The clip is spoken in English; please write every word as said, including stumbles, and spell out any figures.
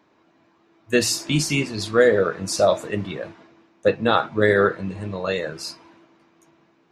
This species is rare in South India, but not rare in the Himalayas.